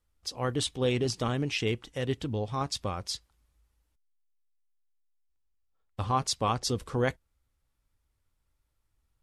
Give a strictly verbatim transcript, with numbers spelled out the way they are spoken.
are displayed as diamond-shaped editable hotspots. The hotspots of correct